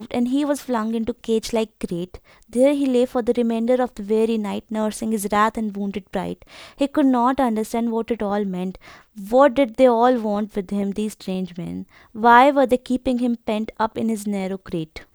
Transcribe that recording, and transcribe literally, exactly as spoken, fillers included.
and he was flung into cage-like grate. There he lay for the remainder of the weary night, nursing his wrath and wounded pride. He could not understand what it all meant. What did they all want with him, these strange men? Why were they keeping him pent up in his narrow crate?